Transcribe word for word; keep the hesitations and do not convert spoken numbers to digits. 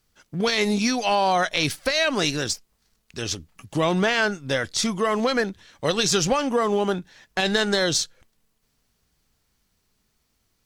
When you are a family, there's there's a grown man, there are two grown women, or at least there's one grown woman, and then there's